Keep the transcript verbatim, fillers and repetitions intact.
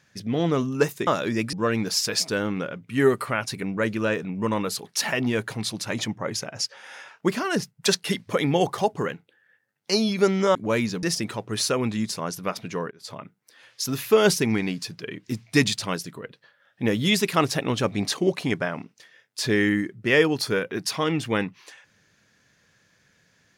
these monolithic running the system that are bureaucratic and regulated and run on a sort of ten-year consultation process. We kind of just keep putting more copper in, even though ways of existing copper is so underutilized the vast majority of the time. So the first thing we need to do is digitize the grid. You know, use the kind of technology I've been talking about to be able to, at times when